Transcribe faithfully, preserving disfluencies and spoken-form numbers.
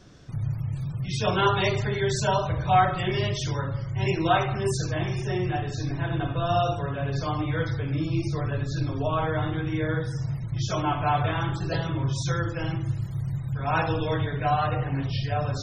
You shall not make for yourself a carved image or any likeness of anything that is in heaven above, or that is on the earth beneath, or that is in the water under the earth. You shall not bow down to them or serve them. For I, the Lord your God, am a jealous